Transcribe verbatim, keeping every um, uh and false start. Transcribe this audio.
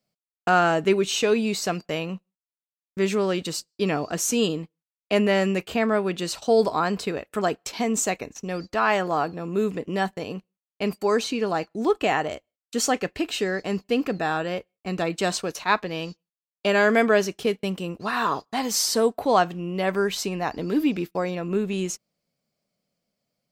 uh, they would show you something visually, just, you know, a scene, and then the camera would just hold on to it for like ten seconds, no dialogue, no movement, nothing, and force you to like look at it just like a picture and think about it and digest what's happening. And I remember as a kid thinking, wow, that is so cool. I've never seen that in a movie before. You know, movies